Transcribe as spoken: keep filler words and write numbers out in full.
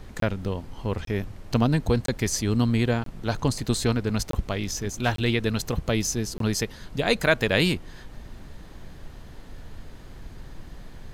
Ricardo, Jorge, tomando en cuenta que si uno mira las constituciones de nuestros países, las leyes de nuestros países, uno dice, ya hay cráter ahí.